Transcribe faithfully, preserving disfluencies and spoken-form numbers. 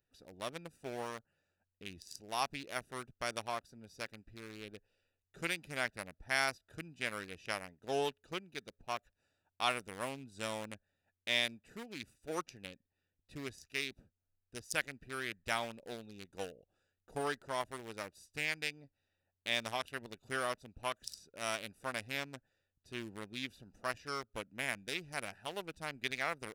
eleven to four. A sloppy effort by the Hawks in the second period. Couldn't connect on a pass, couldn't generate a shot on goal, couldn't get the puck out of their own zone, and truly fortunate to escape the second period down only a goal. Corey Crawford was outstanding, and the Hawks were able to clear out some pucks uh, in front of him to relieve some pressure. But, man, they had a hell of a time getting out of their